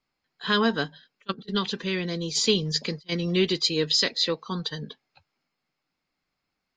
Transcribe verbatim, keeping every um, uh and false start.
However, Trump did not appear in any scenes containing nudity of sexual content.